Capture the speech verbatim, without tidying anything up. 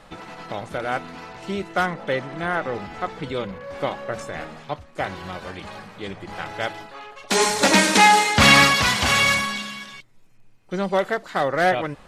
ของสหรัฐที่ตั้งเป็นหน้าโรงภาพยนตร์เกาะกระแสท็อปกันมาบริกอย่าลืมติดตามครับคุณสมพรครับข่าวแรกวัน